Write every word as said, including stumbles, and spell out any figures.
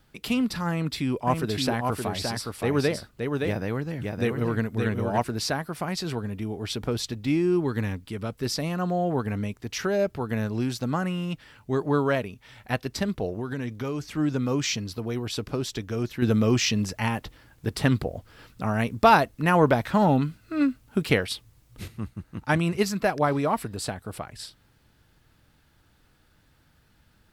it came time to offer their, to sacrifices. offer their sacrifices. They were there. They were there. Yeah, they were there. Yeah, they, they were. We're going we're going to go offer gonna... the sacrifices. We're going to do what we're supposed to do. We're going to give up this animal. We're going to make the trip. We're going to lose the money. We're we're ready. At the temple, we're going to go through the motions the way we're supposed to go through the motions at the temple. All right, but now we're back home. Hmm, who cares? I mean, isn't that why we offered the sacrifice?